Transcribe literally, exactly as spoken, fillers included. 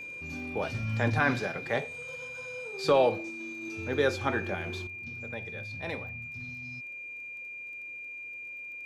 What? ten times that, okay? So, maybe that's one hundred times. I think it is. Anyway.